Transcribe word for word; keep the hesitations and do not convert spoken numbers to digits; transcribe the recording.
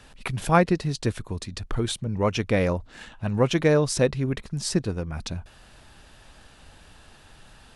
He confided his difficulty to postman Roger Gale, and Roger Gale said he would consider the matter.